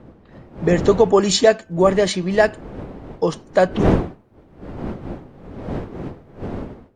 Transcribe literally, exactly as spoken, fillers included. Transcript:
Bertoko poliziak, guardia zibilak, ostatu